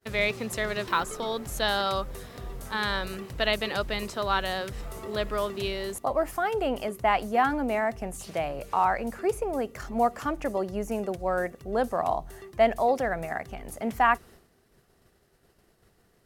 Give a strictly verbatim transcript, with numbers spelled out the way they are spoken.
A very conservative household, so, um, but I've been open to a lot of liberal views. What we're finding is that young Americans today are increasingly more comfortable using the word liberal than older Americans. In fact,